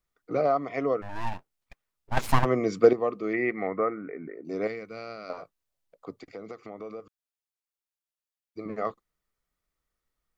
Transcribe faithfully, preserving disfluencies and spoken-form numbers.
لا يا عم، حلوة القراية. بص أنا بالنسبة لي برضو إيه موضوع ال- ال- القراية ده، كنت كلمتك في الموضوع ده، إني